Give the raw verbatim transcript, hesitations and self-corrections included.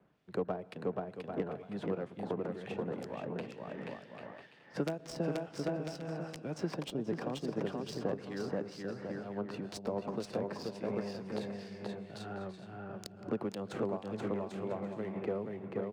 go back and go back and, you know, use whatever, use whatever score that you like. So that's, uh, that's, that's, uh, that's essentially the concept that I've said here. Set here. Uh, once you install CliffX and um, Liquid Notes for Lock, ready to go.